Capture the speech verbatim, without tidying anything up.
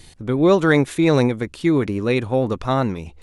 The bewildering feeling of vacuity laid hold upon me,